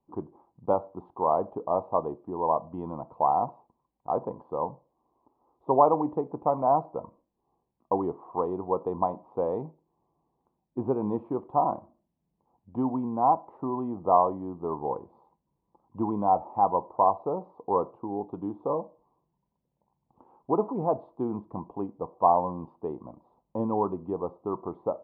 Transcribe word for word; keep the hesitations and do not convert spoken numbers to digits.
could best describe to us how they feel about being in a class? I think so. So why don't we take the time to ask them? Are we afraid of what they might say? Is it an issue of time? Do we not truly value their voice? Do we not have a process or a tool to do so? What if we had students complete the following statements in order to give us their percep-